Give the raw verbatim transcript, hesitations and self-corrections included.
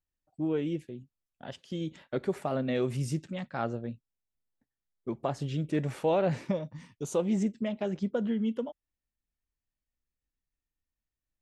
Cu aí, velho. Acho que é o que eu falo, né? Eu visito minha casa, velho. Eu passo o dia inteiro fora, eu só visito minha casa aqui pra dormir e tomar